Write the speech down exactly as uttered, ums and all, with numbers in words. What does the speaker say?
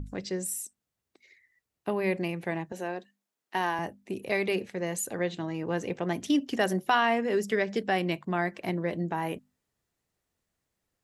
which is a weird name for an episode. Uh, the air date for this originally was April nineteenth, two thousand five. It was directed by Nick Mark and written by